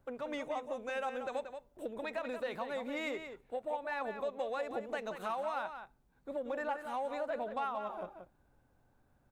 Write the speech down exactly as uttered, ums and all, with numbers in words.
มันก็มีความสุขในระดับนึงแต่ว่าผมก็ไม่กล้าปฏิเสธเขาไงพี่เพราะพ่อแม่ผมก็บอกว่าผมแต่งกับเขาอ่ะคือผมไม่ได้รักเขาพี่เข้าใจผมบ้าง